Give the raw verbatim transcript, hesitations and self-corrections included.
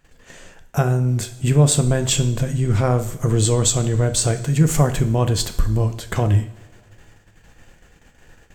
And you also mentioned that you have a resource on your website that you're far too modest to promote, Connie.